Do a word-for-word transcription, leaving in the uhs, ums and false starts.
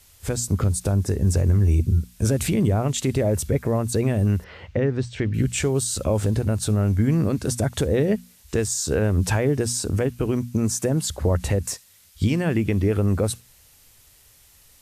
festen Konstante in seinem Leben. Seit vielen Jahren steht er als Background-Sänger in Elvis-Tribute-Shows auf internationalen Bühnen und ist aktuell des, äh, Teil des weltberühmten Stamps Quartet, jener legendären Gospel